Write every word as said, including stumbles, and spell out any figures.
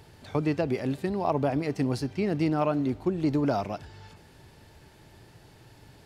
حدد ب ألف وأربعمائة وستين دينارا لكل دولار.